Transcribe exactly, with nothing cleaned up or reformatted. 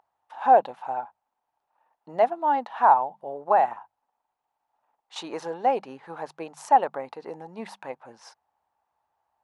heard of her. Never mind how or where. She is a lady who has been celebrated in the newspapers.